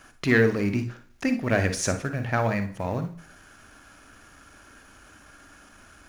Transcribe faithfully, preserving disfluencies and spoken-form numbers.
Dear lady, think what I have suffered and how I am fallen.